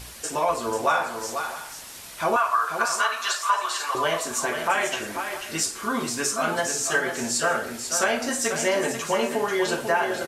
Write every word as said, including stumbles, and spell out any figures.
laws are relaxed. However, a study just published in The Lancet Psychiatry disproves this unnecessary concern. Scientists examined twenty-four years of data